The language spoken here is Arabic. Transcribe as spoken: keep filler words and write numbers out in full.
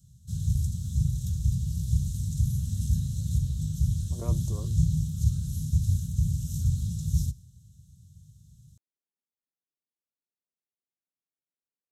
بجد والله.